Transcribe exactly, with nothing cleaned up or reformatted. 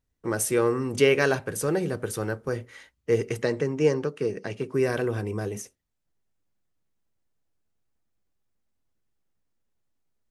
Información llega a las personas y las personas pues eh, está entendiendo que hay que cuidar a los animales.